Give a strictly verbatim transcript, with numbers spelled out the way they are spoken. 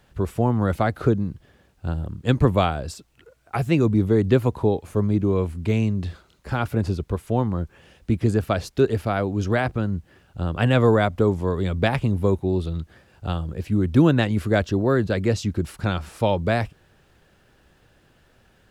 performer, if I couldn't um, improvise, I think it would be very difficult for me to have gained confidence as a performer, because if I stood, if I was rapping, um, I never rapped over, you know, backing vocals, and um, if you were doing that and you forgot your words, I guess you could kind of fall back.